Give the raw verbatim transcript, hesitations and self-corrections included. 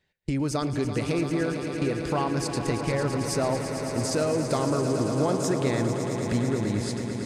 He was on good behavior, he had promised to take care of himself, and so Dahmer would once again be released